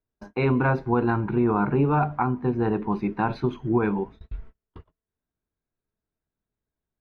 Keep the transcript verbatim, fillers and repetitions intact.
Las hembras vuelan río arriba antes de depositar sus huevos.